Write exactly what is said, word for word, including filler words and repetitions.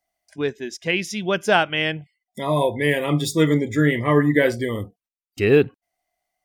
with us. Casey, what's up, man? Oh, man, I'm just living the dream. How are you guys doing? Good.